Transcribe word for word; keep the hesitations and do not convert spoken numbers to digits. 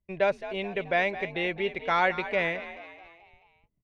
IndusInd bank debit card केँ